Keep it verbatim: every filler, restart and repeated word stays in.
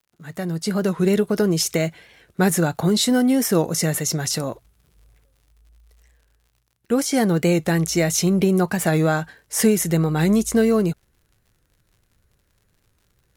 また後ほど触れることにして、まずは今週のニュースをお知らせしましょう。ロシアの泥炭地や森林の火災はスイスでも毎日のように